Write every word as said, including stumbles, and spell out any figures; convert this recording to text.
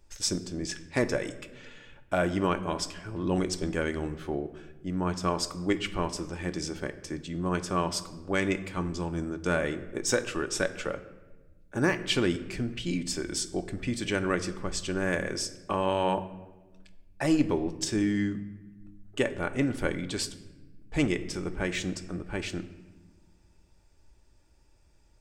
If the symptom is headache, uh, you might ask how long it's been going on for. You might ask which part of the head is affected. You might ask when it comes on in the day, et cetera, et cetera. And actually, computers or computer-generated questionnaires are able to get that info. You just ping it to the patient, and the patient